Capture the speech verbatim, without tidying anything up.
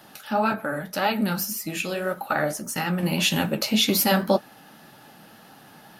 However, diagnosis usually requires examination of a tissue sample